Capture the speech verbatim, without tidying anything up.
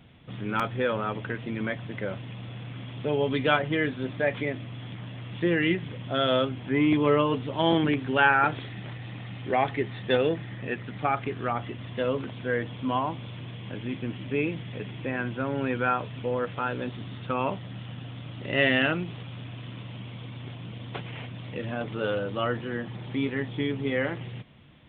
in Nob Hill, Albuquerque, New Mexico. So what we got here is the second series of the world's only glass rocket stove. It's a pocket rocket stove. It's very small. As you can see, it stands only about four or five inches tall, and it has a larger feeder tube here